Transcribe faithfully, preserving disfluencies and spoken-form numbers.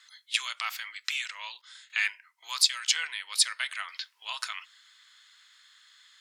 U I P A F M V P role, and what's your journey, what's your background? Welcome.